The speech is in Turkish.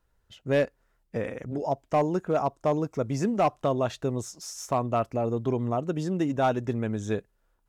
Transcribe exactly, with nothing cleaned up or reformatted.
Ve e, bu aptallık ve aptallıkla bizim de aptallaştığımız standartlarda, durumlarda bizim de ideal edilmemizi